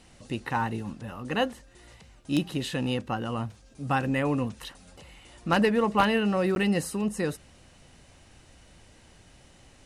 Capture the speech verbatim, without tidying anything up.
Pikarijum Beograd i kiša nije padala, bar ne unutra. Mada je bilo planirano jurenje sunca i